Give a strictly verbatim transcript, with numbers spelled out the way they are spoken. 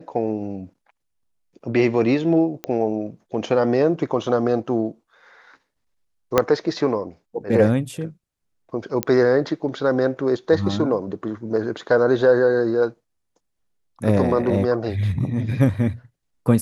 com o behaviorismo, com condicionamento e condicionamento... Agora até esqueci o nome. Operante. É, operante e condicionamento... Eu até esqueci uhum. o nome. Depois a psicanálise já... já, já é, tomando é... minha mente.